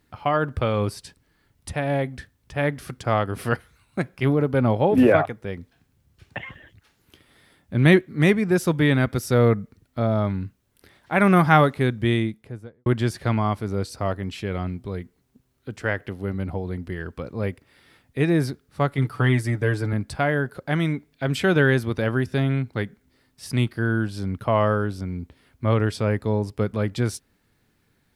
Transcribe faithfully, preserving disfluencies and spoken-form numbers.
hard post, tagged, tagged photographer. Like it would have been a whole yeah. fucking thing. And maybe maybe this will be an episode. Um, I don't know how it could be because it would just come off as us talking shit on like attractive women holding beer, but like. It is fucking crazy. There's an entire... I mean, I'm sure there is with everything, like sneakers and cars and motorcycles, but like just